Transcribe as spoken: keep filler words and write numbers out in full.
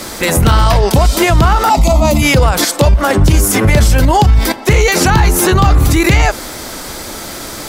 Ты знал, вот мне мама говорила, чтоб найти себе жену, ты езжай, сынок, в деревню.